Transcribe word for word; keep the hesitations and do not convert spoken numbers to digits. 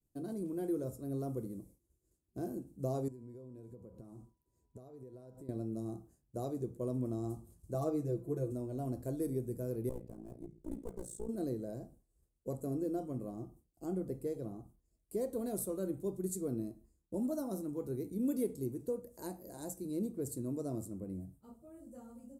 ஏன்னா நீங்கள் முன்னாடி உள்ள வசனங்கள்லாம் படிக்கணும். தாவீது மிகவும் நெருக்கப்பட்டான், தாவீது எல்லாத்தையும் இழந்தான், தாவீது புலம்புனான், தாவீது கூட இருந்தவங்கெல்லாம் அவனை கல்லெறியறதுக்காக ரெடி ஆகிட்டாங்க. இப்படிப்பட்ட சூழ்நிலையில் ஒருத்தன் வந்து என்ன பண்ணுறான், ஆண்டவர்கிட்ட கேட்குறான். கேட்டவொடனே அவர் சொல்கிறார், இப்போ பிடிச்சிக்குவேன்னு. ஒன்பதாம் வசனம் போட்டிருக்கு. Immediately without asking any question. ஒன்பதாம் வசனம் படிங்க. அப்பொழுது தாவீது